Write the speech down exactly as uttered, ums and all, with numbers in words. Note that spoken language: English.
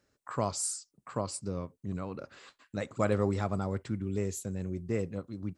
cross cross the, you know, the like whatever we have on our to-do list, and then we did we